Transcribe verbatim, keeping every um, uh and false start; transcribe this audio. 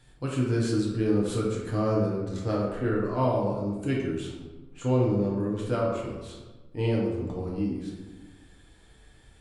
Much of this is being of such a kind that it does not appear at all in the figures showing the number of establishments and of employees.